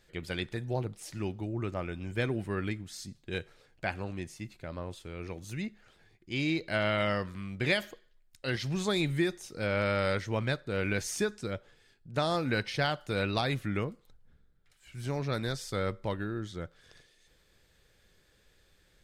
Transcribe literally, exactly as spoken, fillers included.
Que vous allez peut-être voir le petit logo là, dans le nouvel overlay aussi de Parlons Métier qui commence euh, aujourd'hui. Et euh, bref, je vous invite, euh, je vais mettre euh, le site dans le chat euh, live là. Fusion Jeunesse euh, Poggers.